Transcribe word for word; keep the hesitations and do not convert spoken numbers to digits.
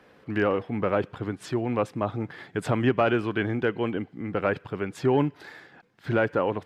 wenn wir auch im Bereich Prävention was machen. Jetzt haben wir beide so den Hintergrund im, im Bereich Prävention. Vielleicht da auch noch